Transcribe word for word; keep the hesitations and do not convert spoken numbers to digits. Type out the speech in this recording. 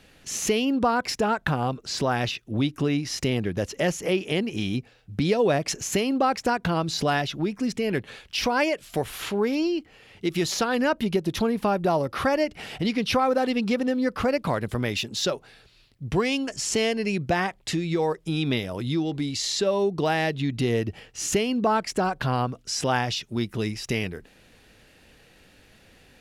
sanebox.com slash weekly standard. That's S A N E B O X, sanebox.com slash weekly standard. Try it for free. If you sign up, you get the twenty-five dollars credit, and you can try without even giving them your credit card information. So bring sanity back to your email. You will be so glad you did. sanebox.com slash weekly standard.